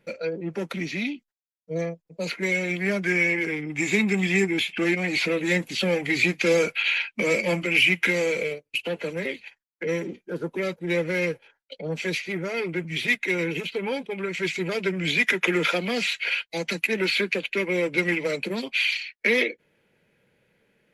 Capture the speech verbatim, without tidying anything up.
euh, hypocrisie, euh, parce qu'il y a des dizaines de milliers de citoyens israéliens qui sont en visite euh, en Belgique euh, chaque année. Et je crois qu'il y avait un festival de musique, justement comme le festival de musique que le Hamas a attaqué le sept octobre deux mille vingt-trois. Et